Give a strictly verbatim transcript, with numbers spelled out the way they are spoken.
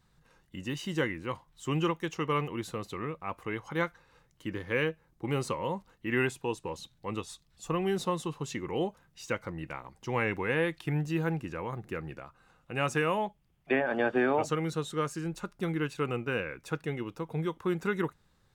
이제 시작이죠. 순조롭게 출발한 우리 선수들 앞으로의 활약 기대해 보면서 일요일 스포츠 버스 먼저 손흥민 선수 소식으로 시작합니다. 중앙일보의 김지한 기자와 함께합니다. 안녕하세요. 네, 안녕하세요. 손흥민 선수가 시즌 첫 경기를 치렀는데 첫 경기부터 공격 포인트를 기록.